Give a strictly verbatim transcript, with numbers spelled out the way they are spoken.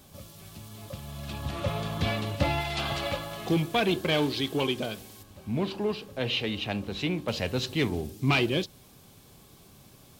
Compari preus i qualitat. Musclos a seixanta-cinc pessetes quilo. Maires